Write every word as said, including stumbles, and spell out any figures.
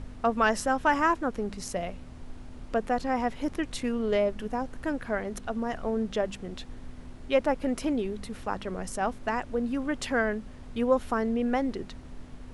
Of myself I have nothing to say, but that I have hitherto lived without the concurrence of my own judgment. Yet I continue to flatter myself that when you return you will find me mended.